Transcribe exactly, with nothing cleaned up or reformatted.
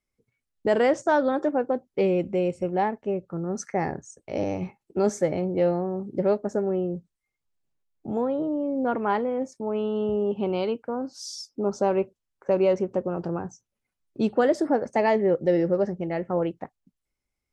De resto, ¿algún otro juego de, de celular que conozcas? Eh, no sé, yo, yo juego cosas muy, muy normales, muy genéricos. No sabría, sabría decirte con otro más. ¿Y cuál es su juego, saga de, video- de videojuegos en general favorita?